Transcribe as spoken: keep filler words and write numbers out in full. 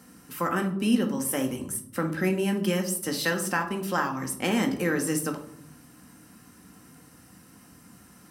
For unbeatable savings, from premium gifts to show-stopping flowers and irresistible...